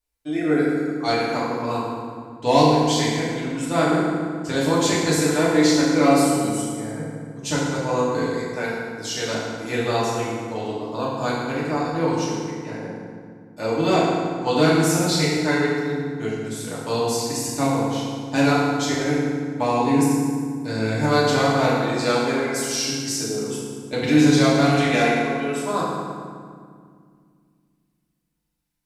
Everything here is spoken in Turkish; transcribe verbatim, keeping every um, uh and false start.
böyle ayrı kablo falan doğal bir şeyken günümüzde abi telefon çekmese bile beş dakika rahatsız oluyorsun yani. Uçakta falan böyle internette şeyler yerin ağzına gittiğinde olduğunda falan panik panik anlıyor çünkü yani. E, bu da modern insanın şeyini kaybettiğini gör- gösteriyor. Bağımsızlık hissi kalmamış. Her an bir şeylere bağlıyız. E, hemen cevap vermeli, cevap vererek suçluluk hissediyoruz. E, biri bize cevap vermeyince gergin oluyoruz falan.